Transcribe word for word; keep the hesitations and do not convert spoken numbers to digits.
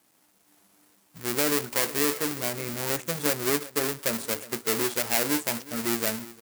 Wheeler incorporated many innovations and rare-scaling concepts to produce a highly functional design.